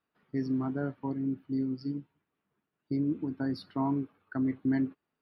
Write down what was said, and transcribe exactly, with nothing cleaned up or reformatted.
His mother for infusing him with a strong commitment.